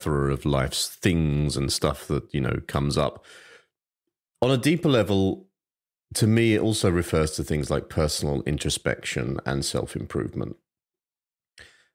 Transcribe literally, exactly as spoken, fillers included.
plethora of life's things and stuff that, you know, comes up. On a deeper level, to me, it also refers to things like personal introspection and self-improvement.